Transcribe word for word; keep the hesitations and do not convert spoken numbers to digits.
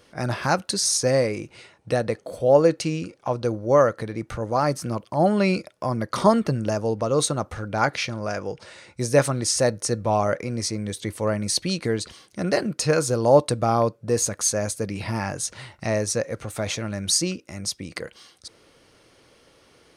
And I have to say that the quality of the work that he provides, not only on the content level, but also on a production level, is definitely sets a bar in this industry for any speakers, and then tells a lot about the success that he has as a professional M C and speaker.